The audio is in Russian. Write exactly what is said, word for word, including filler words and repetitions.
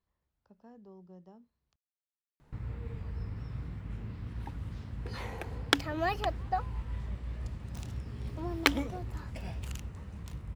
Какая долгая, да? 다 마셨어?